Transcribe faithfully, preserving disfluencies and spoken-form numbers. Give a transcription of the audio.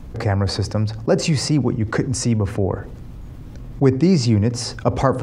Camera systems lets you see what you couldn't see before. With these units, apart from